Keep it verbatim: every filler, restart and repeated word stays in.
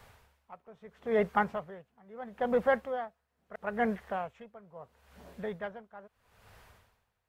up to six to eight months of age, and even it can be fed to a pregnant uh, sheep and goat. It doesn't cause